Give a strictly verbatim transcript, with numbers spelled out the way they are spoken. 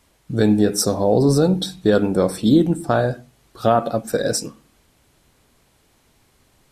Wenn wir zu Hause sind, werden wir auf jeden Fall Bratapfel essen.